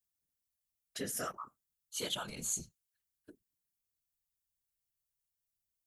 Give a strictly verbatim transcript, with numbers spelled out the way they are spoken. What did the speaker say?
这次线上联系。